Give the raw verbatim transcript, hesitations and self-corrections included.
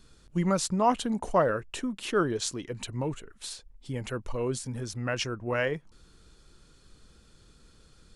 "We must not inquire too curiously into motives," he interposed in his measured way.